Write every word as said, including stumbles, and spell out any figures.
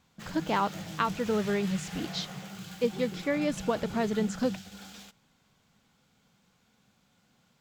cookout after delivering his speech. If you're curious what the president's cookout